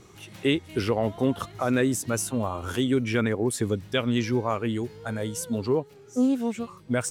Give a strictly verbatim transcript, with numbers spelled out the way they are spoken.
et je rencontre Anaïs Masson à Rio de Janeiro. C'est votre dernier jour à Rio. Anaïs, bonjour. Oui, bonjour. Merci.